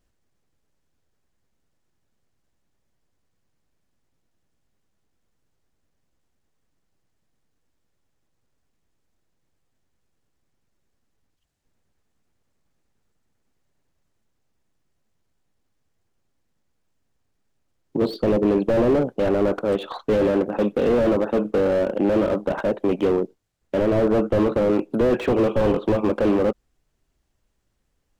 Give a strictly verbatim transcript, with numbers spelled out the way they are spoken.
بص، انا بالنسبه لي انا يعني انا كشخصيا يعني بحب ايه، انا بحب آه، ان انا ابدا حياتي متجوز. يعني انا عايز ابدا مثلا بدايه شغل خالص مهما كان مرتب